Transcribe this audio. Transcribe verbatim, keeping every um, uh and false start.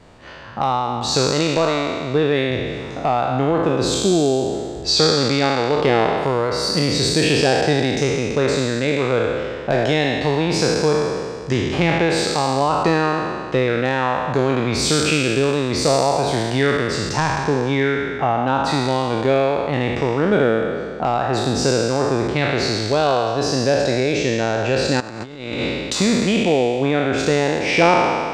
Um, so anybody living uh, north of the school, certainly be on the lookout for any suspicious activity taking place in your neighborhood. Again, police have put the campus on lockdown. They are now going to be searching the building. We saw officers gear up in some tactical gear uh, not too long ago, and a perimeter uh, has been set up north of the campus as well. This investigation uh, just now beginning. Two people, we understand, shot